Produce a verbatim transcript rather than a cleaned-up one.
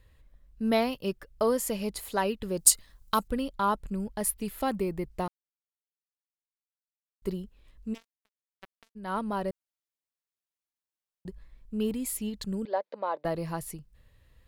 ਮੈਂ ਇੱਕ ਅਸਹਿਜ ਫ਼ਲਾਈਟ ਵਿੱਚ ਆਪਣੇ ਆਪ ਨੂੰ ਅਸਤੀਫਾ ਦੇ ਦਿੱਤਾ ਜਦੋਂ ਯਾਤਰੀ ਮੇਰੀ ਨਾ ਮਾਰਨ ਤੋਂ ਬਾਵਜੂਦ ਮੇਰੀ ਸੀਟ ਨੂੰ ਲੱਤ ਮਾਰਦਾ ਰਿਹਾ ਸੀ।